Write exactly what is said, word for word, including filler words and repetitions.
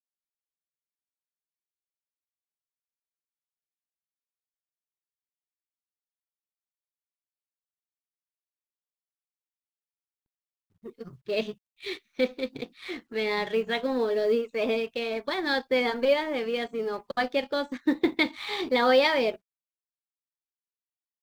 Ok. Me da risa como lo dices, de que bueno, te dan vidas de vida, sino cualquier cosa. La voy a ver.